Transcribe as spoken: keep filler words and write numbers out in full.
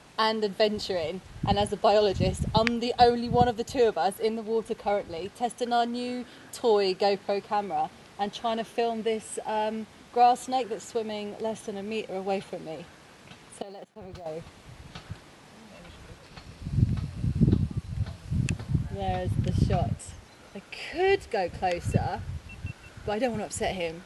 and adventuring, and as a biologist I'm the only one of the two of us in the water currently testing our new toy GoPro camera and trying to film this um, grass snake that's swimming less than a metre away from me. So let's have a go. There's the shot. I could go closer, but I don't want to upset him.